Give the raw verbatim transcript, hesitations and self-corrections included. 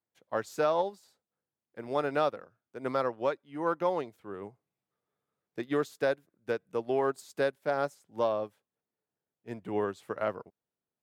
ourselves and one another, that no matter what you are going through, that your stead, that the Lord's steadfast love endures forever.